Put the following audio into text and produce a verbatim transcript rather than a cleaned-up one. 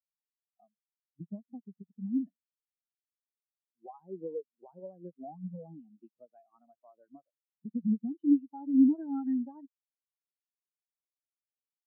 Um, we talk about this with the commandments. Why will it? Why will I live long in the land? Because I honor my father and mother. Because the assumption is your father and your mother are honoring God.